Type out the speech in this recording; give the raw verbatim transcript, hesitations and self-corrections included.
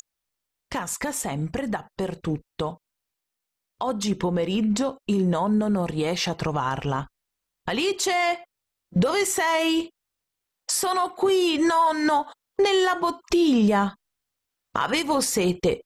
casca sempre dappertutto. Oggi pomeriggio il nonno non riesce a trovarla. Alice, dove sei? Sono qui, nonno, nella bottiglia. Avevo sete